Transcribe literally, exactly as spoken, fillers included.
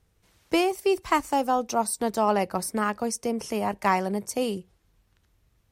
Beth fydd pethau fel dros Nadolig os nag oes dim lle ar gael yn y tŷ?